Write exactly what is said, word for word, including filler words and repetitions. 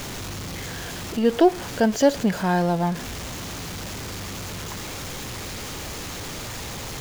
ютуб концерт михайлова.